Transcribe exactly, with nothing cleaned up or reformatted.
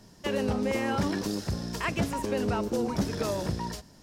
In the mail, I guess it's been about four weeks ago.